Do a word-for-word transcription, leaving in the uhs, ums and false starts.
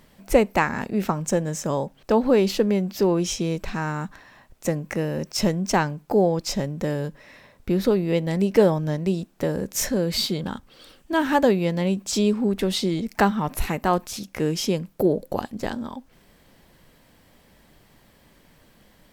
在打预防针的时候都会顺便做一些他整个成长过程的，比如说语言能力各种能力的测试嘛。那他的语言能力几乎就是刚好踩到及格线过关这样哦。